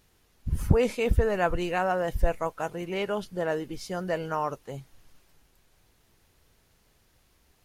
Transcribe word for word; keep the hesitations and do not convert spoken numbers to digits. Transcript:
Fue jefe de la brigada de ferrocarrileros de la División del Norte.